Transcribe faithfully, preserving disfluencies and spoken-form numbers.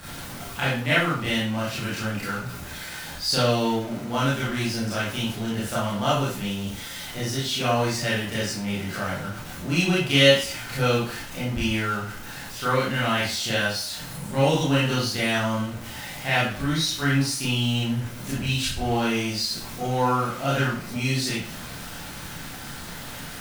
I've never been much of a drinker. So one of the reasons I think Linda fell in love with me is that she always had a designated driver. We would get Coke and beer, throw it in an ice chest, roll the windows down, have Bruce Springsteen, the Beach Boys, or other music